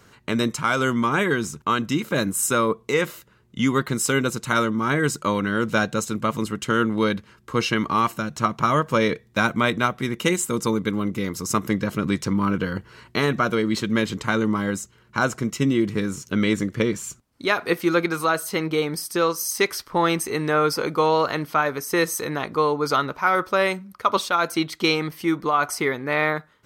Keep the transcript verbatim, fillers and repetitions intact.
and then Tyler Myers on defense. So if you were concerned as a Tyler Myers owner that Dustin Byfuglien's return would push him off that top power play, that might not be the case, though it's only been one game, so something definitely to monitor. And by the way, we should mention Tyler Myers has continued his amazing pace. Yep, if you look at his last ten games, still six points in those, a goal and five assists, and that goal was on the power play. Couple shots each game, few blocks here and there.